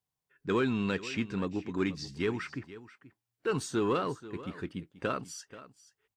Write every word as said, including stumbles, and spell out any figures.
Довольно начитан, могу поговорить с девушкой. Танцевал, какие хотите танцы.